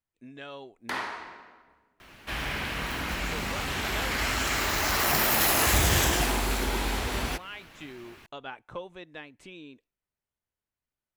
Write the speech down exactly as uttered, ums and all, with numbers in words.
No, no. Lied to about COVID nineteen.